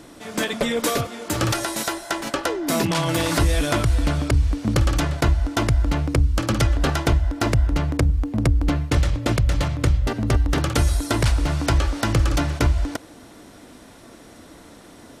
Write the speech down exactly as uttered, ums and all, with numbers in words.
You better give up. Come on and get up.